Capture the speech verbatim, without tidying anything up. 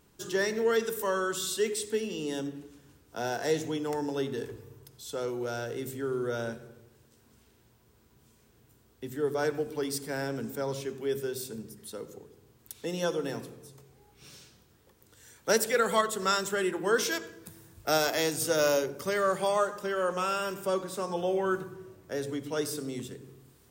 January the first, six p.m., uh, as we normally do. So uh, if you're uh, if you're available, please come and fellowship with us and so forth. Any other announcements? Let's get our hearts and minds ready to worship. Uh, as uh, clear our heart, clear our mind, focus on the Lord as we play some music.